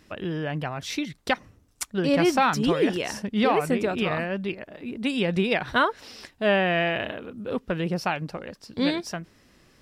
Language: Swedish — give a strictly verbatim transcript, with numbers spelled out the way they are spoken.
i en gammal kyrka vid Kaserntorget. Ja, det, det, är, det, det är det. Ja. Uh, uppe vid Kaserntorget. Mm. Sen